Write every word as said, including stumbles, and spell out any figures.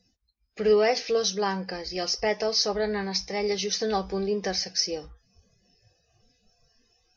Produeix flors blanques i els pètals s'obren en estrella just en el punt d'intersecció.